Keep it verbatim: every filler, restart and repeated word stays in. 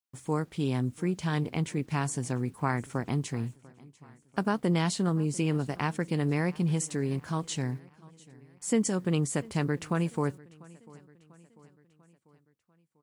four p m free-timed entry passes are required for entry. About the National Museum of African American History and Culture. Since opening September twenty-fourth,